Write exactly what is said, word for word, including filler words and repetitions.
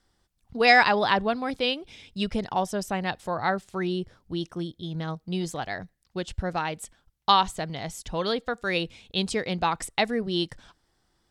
where I will add one more thing. You can also sign up for our free weekly email newsletter, which provides awesomeness totally for free into your inbox every week.